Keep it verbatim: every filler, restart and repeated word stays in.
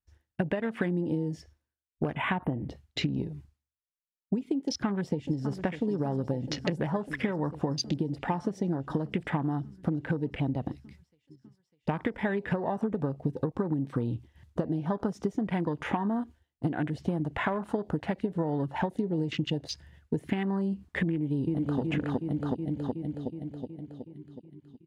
A better framing is, what happened to you? We think this conversation is especially relevant as the healthcare workforce begins processing our collective trauma from the COVID pandemic. Doctor Perry co-authored a book with Oprah Winfrey that may help us disentangle trauma and understand the powerful protective role of healthy relationships with family, community, and culture.